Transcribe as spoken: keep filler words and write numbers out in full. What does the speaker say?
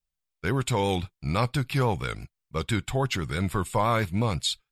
They were told not to kill them, but to torture them for five months